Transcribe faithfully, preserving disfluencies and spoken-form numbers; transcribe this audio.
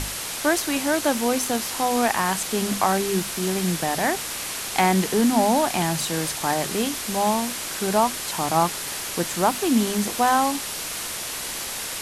First, we heard the voice of Seoul asking, "Are you feeling better?" And Eunho answers quietly, "뭐 그럭저럭," which roughly means, well,